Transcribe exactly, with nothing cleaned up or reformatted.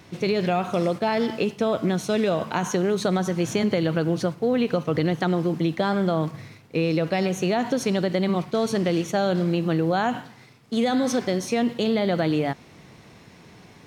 Ministerio de Trabajo local, esto no solo hace un uso más eficiente de los recursos públicos, porque no estamos duplicando eh, locales y gastos, sino que tenemos todo centralizado en un mismo lugar y damos atención en la localidad.